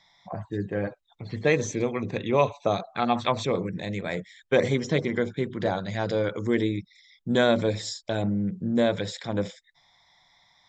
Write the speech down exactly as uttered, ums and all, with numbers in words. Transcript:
I should, uh, I should say this, 'cause I don't want to put you off, but and I'm, I'm sure it wouldn't anyway. But he was taking a group of people down. They had a, a really nervous, um, nervous kind of